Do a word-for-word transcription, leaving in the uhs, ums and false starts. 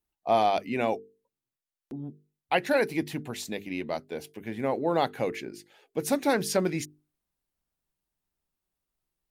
Uh, you know, I try not to get too persnickety about this because, you know, we're not coaches, but sometimes some of these